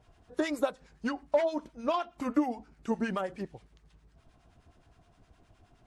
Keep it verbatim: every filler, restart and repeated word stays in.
things that you ought not to do to be my people.